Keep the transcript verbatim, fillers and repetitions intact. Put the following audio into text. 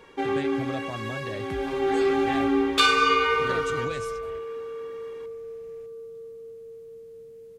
debate coming up on Monday. Really? Yeah. We're going to twist.